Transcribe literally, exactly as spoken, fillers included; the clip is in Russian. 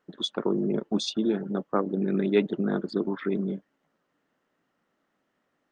двусторонние усилия, направленные на ядерное разоружение.